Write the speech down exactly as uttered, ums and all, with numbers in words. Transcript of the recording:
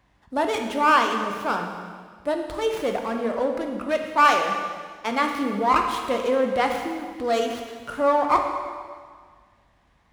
Let it dry in the sun, then place it on your open grit fire, and as you watch the iridescent blaze curl up,